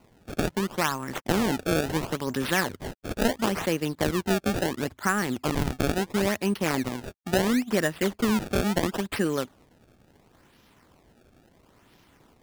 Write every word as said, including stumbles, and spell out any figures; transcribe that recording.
flowers, and irresistible desserts. Start by saving thirty-three percent with Prime on baby care and candles. Then get a fifteen cent bunch of tulips.